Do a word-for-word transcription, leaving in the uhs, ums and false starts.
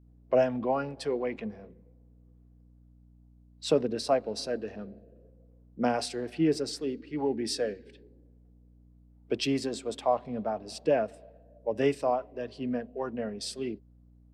but I am going to awaken him." So the disciples said to him, "Master, if he is asleep, he will be saved." But Jesus was talking about his death, while they thought that he meant ordinary sleep.